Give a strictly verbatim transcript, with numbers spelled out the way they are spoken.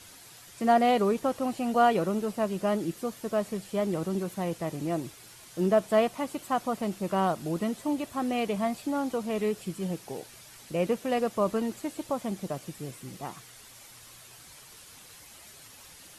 지난해 로이터 통신과 여론조사 기관 입소스가 실시한 여론조사에 따르면 응답자의 팔십사 퍼센트가 모든 총기 판매에 대한 신원조회를 지지했고 레드플래그법은 칠십 퍼센트가 지지했습니다.